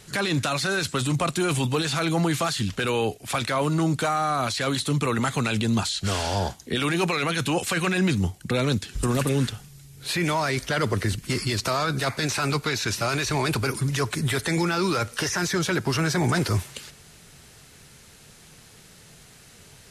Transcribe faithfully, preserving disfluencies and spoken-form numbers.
Calentarse después de un partido de fútbol es algo muy fácil, pero Falcao nunca se ha visto en problema con alguien más. No. El único problema que tuvo fue con él mismo, realmente, con una pregunta. Sí, no, ahí claro, porque y, y estaba ya pensando, pues estaba en ese momento, pero yo, yo tengo una duda, ¿qué sanción se le puso en ese momento?